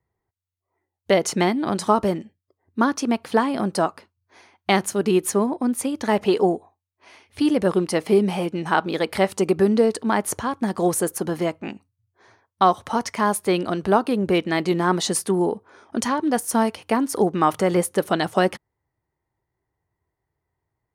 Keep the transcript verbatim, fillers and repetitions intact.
Batman und Robin, Marty McFly und Doc, R zwei D zwei und C drei P O. Viele berühmte Filmhelden haben ihre Kräfte gebündelt, um als Partner Großes zu bewirken. Auch Podcasting und Blogging bilden ein dynamisches Duo und haben das Zeug, ganz oben auf der Liste von erfolgreichen